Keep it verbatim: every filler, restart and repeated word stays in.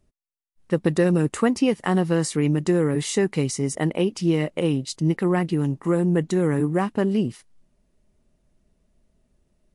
The Perdomo twentieth Anniversary Maduro showcases an eight-year aged Nicaraguan-grown Maduro wrapper leaf.